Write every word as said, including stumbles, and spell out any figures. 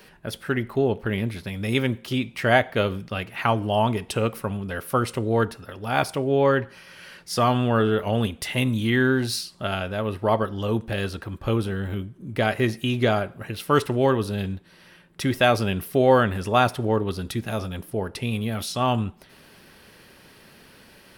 That's pretty cool, pretty interesting. They even keep track of like how long it took from their first award to their last award. Some were only ten years. Uh, that was Robert Lopez, a composer who got his EGOT. His first award was in two thousand four, and his last award was in two thousand fourteen. You have some